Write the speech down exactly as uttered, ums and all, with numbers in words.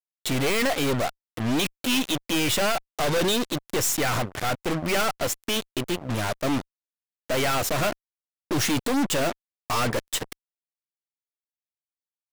चिरेण एव निक्की इत्येषा अवनी इत्यस्याः भ्रातृव्या अस्ति इति ज्ञातम्। तया सह उषितुं च आगच्छति।